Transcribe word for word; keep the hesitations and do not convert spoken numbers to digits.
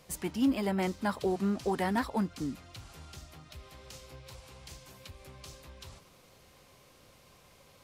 das Bedienelement nach oben oder nach unten.